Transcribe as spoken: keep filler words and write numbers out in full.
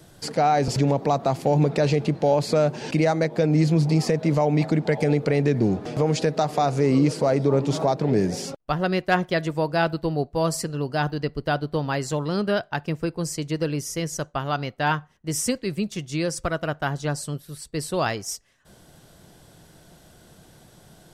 de uma plataforma que a gente possa criar mecanismos de incentivar o micro e pequeno empreendedor. Vamos tentar fazer isso aí durante os quatro meses. Parlamentar que é advogado tomou posse no lugar do deputado Tomás Holanda, a quem foi concedida licença parlamentar de cento e vinte dias para tratar de assuntos pessoais.